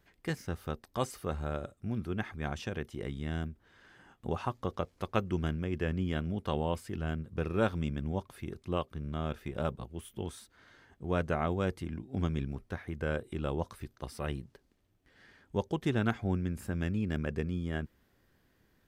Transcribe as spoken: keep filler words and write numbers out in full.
كثفت قصفها منذ نحو عشرة أيام، وحققت تقدما ميدانيا متواصلا بالرغم من وقف إطلاق النار في آب أغسطس ودعوات الأمم المتحدة إلى وقف التصعيد. وقتل نحو من ثمانين مدنيا